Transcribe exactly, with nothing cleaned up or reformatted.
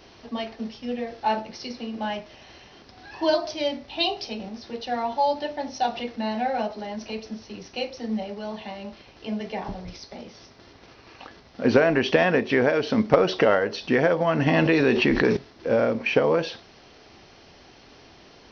my computer, um, excuse me, my quilted paintings, which are a whole different subject matter of landscapes and seascapes, and they will hang in the gallery space. As I understand it, you have some postcards. Do you have one handy that you could uh, show us?